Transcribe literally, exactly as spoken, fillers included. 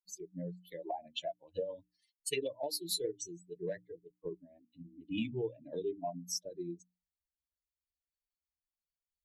University of North Carolina, Chapel Hill. Taylor also serves as the director of the program in medieval and early Mormon studies